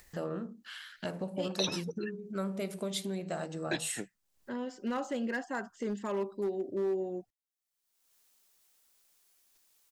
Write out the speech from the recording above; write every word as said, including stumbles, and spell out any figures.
Então, é, por conta disso, não teve continuidade, eu acho. Nossa, nossa, é engraçado que você me falou que o, o